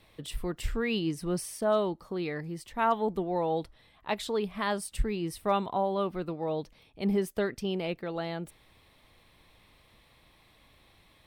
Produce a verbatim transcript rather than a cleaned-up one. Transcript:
for trees was so clear. He's traveled the world, actually has trees from all over the world in his thirteen acre land.